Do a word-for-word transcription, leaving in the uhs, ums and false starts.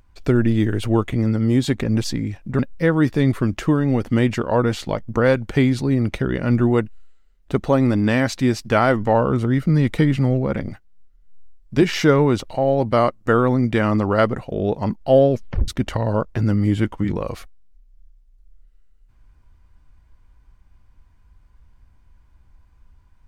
thirty years working in the music industry, doing everything from touring with major artists like Brad Paisley and Carrie Underwood to playing the nastiest dive bars or even the occasional wedding. This show is all about barreling down the rabbit hole on all things guitar and the music we love.